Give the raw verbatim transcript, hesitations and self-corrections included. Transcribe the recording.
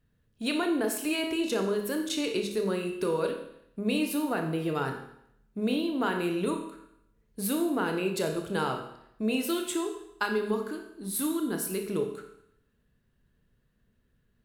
یِمن نسلِیٲتی جمٲژن چھِ اجتمٲعی طور میزو وننہٕ یِوان می معنی لوٗکھ زو معنی جدُک ناو میزو چھُ امہِ مۄکھٕ زو نسلٕکۍ لوٗکھ۔